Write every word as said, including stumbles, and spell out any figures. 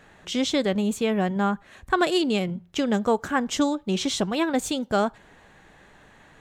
知识的那些人呢，他们一眼就能够看出你是什么样的性格。